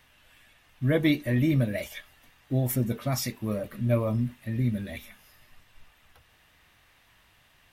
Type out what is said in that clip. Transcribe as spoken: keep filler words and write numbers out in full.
Rebbe Elimelech authored the classic work Noam Elimelech.